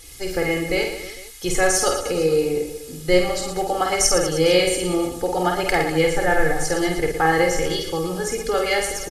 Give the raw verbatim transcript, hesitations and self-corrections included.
diferente, quizás eh, demos un poco más de solidez y un poco más de calidez a la relación entre padres e hijos. No sé si tú habías